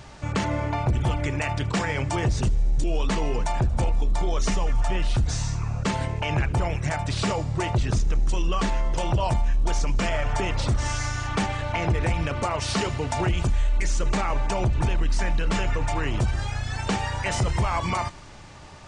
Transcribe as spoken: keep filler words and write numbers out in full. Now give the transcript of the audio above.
You're looking at the Grand Wizard, warlord, vocal cord so vicious. And I don't have to show riches to pull up, pull off with some bad bitches. And it ain't about chivalry, it's about dope lyrics and delivery. It's about my